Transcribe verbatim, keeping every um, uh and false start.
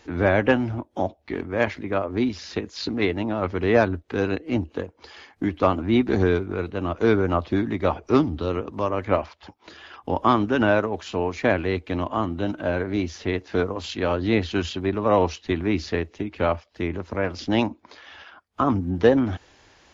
världen och världsliga vishetsmeningar, för det hjälper inte, utan vi behöver denna övernaturliga underbara kraft. Och anden är också kärleken och anden är vishet för oss. Ja, Jesus vill vara oss till vishet, till kraft, till frälsning. Anden